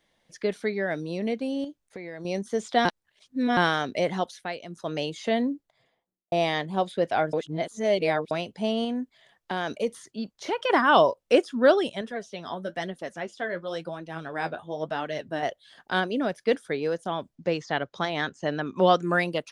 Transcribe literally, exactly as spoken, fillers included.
It's good for your immunity, for your immune system. Um, it helps fight inflammation and helps with our joint pain. Um, it's check it out. It's really interesting, all the benefits. I started really going down a rabbit hole about it, but um, you know, it's good for you. It's all based out of plants, and the well, the moringa